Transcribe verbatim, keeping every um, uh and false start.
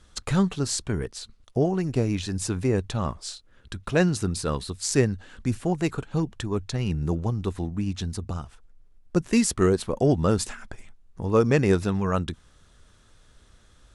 Countless spirits, all engaged in severe tasks to cleanse themselves of sin before they could hope to attain the wonderful regions above. But these spirits were almost happy, although many of them were under